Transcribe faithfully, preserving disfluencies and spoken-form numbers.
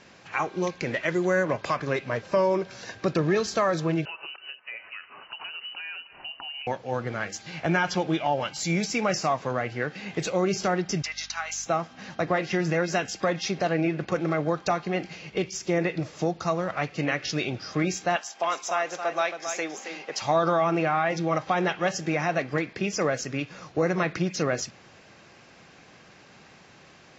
Outlook and everywhere. It'll populate my phone. But the real star is when you more organized, and that's what we all want. So you see my software right here. It's already started to digitize stuff. Like right here, there's that spreadsheet that I needed to put into my work document. It scanned it in full color. I can actually increase that font size if I'd like to say it's harder on the eyes. You want to find that recipe. I had that great pizza recipe. Where did my pizza recipe?